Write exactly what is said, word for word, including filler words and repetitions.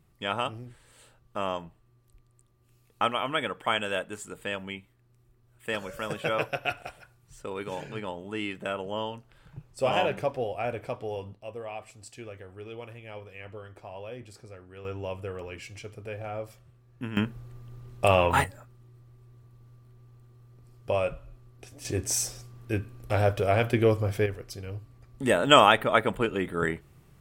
Yeah, huh? Mm-hmm. Um, I'm not. I'm not going to pry into that. This is a family, family friendly show, so we're gonna we're gonna leave that alone. So um, I had a couple. I had a couple of other options too. Like I really want to hang out with Amber and Kale, just because I really love their relationship that they have. Mm-hmm. Um, I, but it's it. I have to. I have to go with my favorites. You know. Yeah. No. I I completely agree.